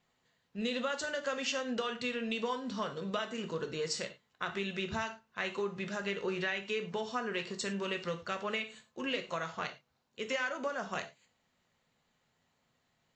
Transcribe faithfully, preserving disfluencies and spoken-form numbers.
নির্বাচন কমিশন দলটির নিবন্ধন বাতিল করে দিয়েছে। আপিল বিভাগ হাইকোর্ট বিভাগের ওই রায়কে বহাল রেখেছেন বলে প্রজ্ঞাপনে উল্লেখ করা হয়। এতে আরো বলা হয়,